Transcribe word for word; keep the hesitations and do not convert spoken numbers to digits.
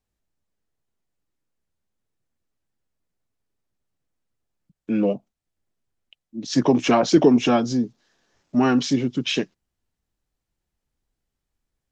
Non. C'est comme tu as, c'est comme tu as dit. Moi, même si je te check.